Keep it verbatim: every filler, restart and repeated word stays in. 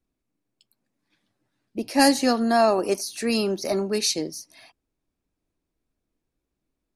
Because you'll know its dreams and wishes.